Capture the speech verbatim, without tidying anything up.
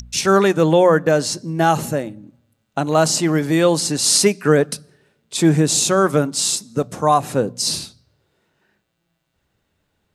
Surely the Lord does nothing unless He reveals His secret to His servants, the prophets.